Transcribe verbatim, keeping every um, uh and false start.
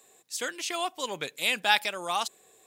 starting to show up a little bit. And back at a roster.